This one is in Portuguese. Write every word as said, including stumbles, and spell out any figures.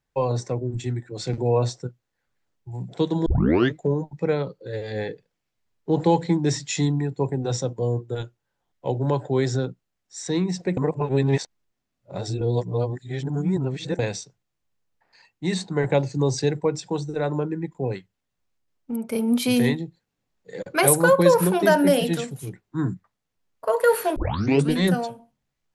gosta, algum time que você gosta. Todo mundo compra é, um token desse time, um token dessa banda, alguma coisa, sem expectativa para alguma investição. Às vezes, eu que genuína, não vou essa. Isso no mercado financeiro pode ser considerado uma meme coin, Entendi. entende? É Mas alguma qual que é coisa o que não tem expectativa de fundamento? futuro. Hum, Qual que é o fundamento, fundamento, então?